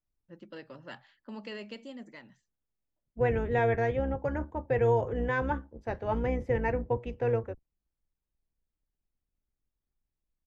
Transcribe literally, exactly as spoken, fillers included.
ese tipo de cosas. O sea, como que de qué tienes ganas. Bueno, la verdad yo no conozco, pero nada más, o sea, te voy a mencionar un poquito lo que